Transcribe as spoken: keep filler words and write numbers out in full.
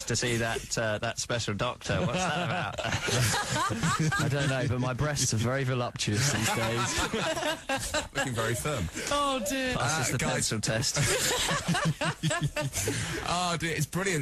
to see that uh, that special doctor. What's that about? I don't know, but my breasts are very voluptuous these days. Looking very firm. Oh dear. Passes uh, the guys. pencil test. Oh dear, it's brilliant.